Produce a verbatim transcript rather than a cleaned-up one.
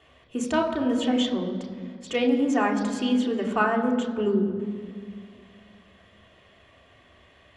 He stopped on the threshold, straining his eyes to see through the firelit gloom.